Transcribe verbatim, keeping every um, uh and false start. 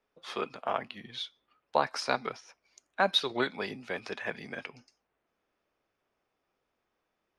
Fulford argues, Black Sabbath absolutely invented heavy metal.